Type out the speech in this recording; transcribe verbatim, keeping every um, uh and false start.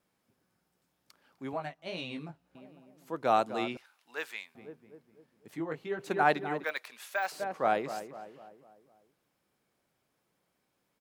We want to aim for godly living. If you were here tonight and you were going to confess Christ,